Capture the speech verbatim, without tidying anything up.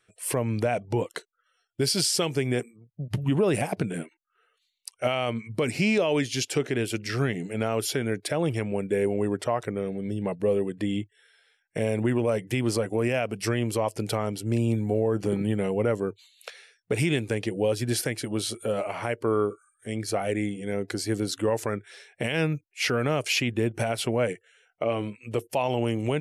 from that book. This is something that really happened to him. Um, but he always just took it as a dream. And I was sitting there telling him one day when we were talking to him, with me and my brother with D, and we were like, D was like, well, yeah, but dreams oftentimes mean more than, you know, whatever. But he didn't think it was. He just thinks it was a hyper anxiety, you know, because he had his girlfriend. And sure enough, she did pass away um, the following winter.